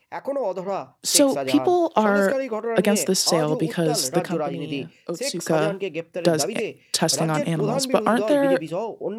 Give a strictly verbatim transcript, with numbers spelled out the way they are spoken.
So people are against this sale because the company Otsuka does testing on animals, but aren't there